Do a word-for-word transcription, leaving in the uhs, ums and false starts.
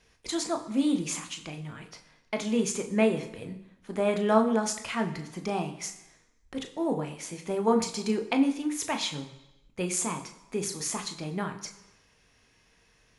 It was not really Saturday night, at least it may have been, for they had long lost count of the days. But always, if they wanted to do anything special, they said this was Saturday night.